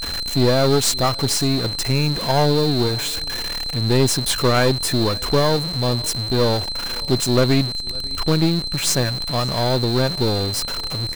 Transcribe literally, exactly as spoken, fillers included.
The aristocracy obtained all they wished, and they subscribed to a twelve-month bill which levied twenty percent on all the rent rolls of the